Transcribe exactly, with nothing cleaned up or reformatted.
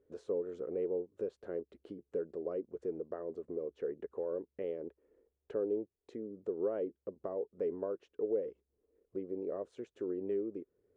The soldiers are unable this time to keep their delight within the bounds of military decorum, and, turning to the right about, they marched away, leaving the officers to renew the